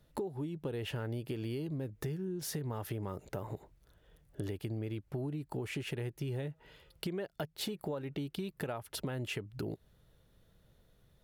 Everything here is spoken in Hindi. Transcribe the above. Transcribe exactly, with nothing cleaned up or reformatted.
को हुई परेशानी के लिए मैं दिल से माफ़ी मांगता हूँ, लेकिन मेरी पूरी कोशिश रहती है कि मैं अच्छी क्वालिटी की क्राफ्ट्समैनशिप दूँ।